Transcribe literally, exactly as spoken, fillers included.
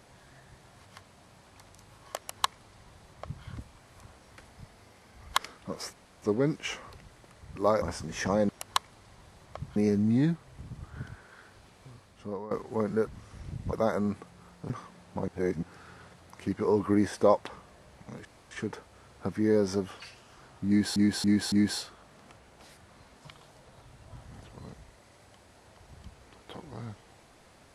That's the winch, light nice and shiny and new, so it won't look like that and my keep it all greased up. It should have years of use, use, use, use. Top there.